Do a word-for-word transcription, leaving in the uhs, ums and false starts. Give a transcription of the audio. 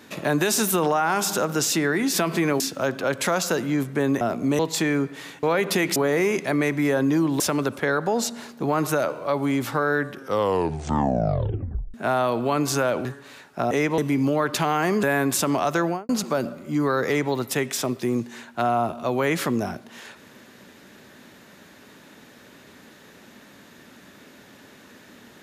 And this is the last of the series, something I, I trust that you've been uh, able to enjoy, take away, and maybe a new look at some of the parables, the ones that uh, we've heard, uh, ones that uh, able maybe more time than some other ones, but you are able to take something uh, away from that.